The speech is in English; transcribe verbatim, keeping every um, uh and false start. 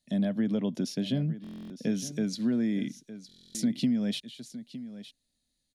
and every little decision, every little decision is is really is, is it's an accumulation. It's just an accumulation.